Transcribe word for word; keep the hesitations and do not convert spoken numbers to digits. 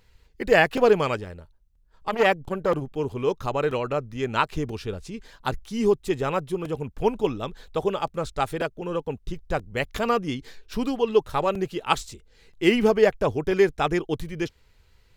এটা একেবারে মানা যায় না! আমি এক ঘন্টার উপর হল খাবারের অর্ডার দিয়ে না খেয়ে বসে আছি, আর কী হচ্ছে জানার জন্য যখন ফোন করলাম তখন আপনার স্টাফেরা কোনোরকম ঠিকঠাক ব্যাখ্যা না দিয়েই শুধু বলল খাবার নাকি আসছে। এইভাবে একটা হোটেলের তাদের অতিথিদের